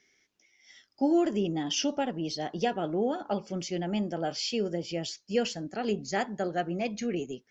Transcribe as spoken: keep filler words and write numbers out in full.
Coordina, supervisa i avalua el funcionament de l'Arxiu de Gestió Centralitzat del Gabinet Jurídic.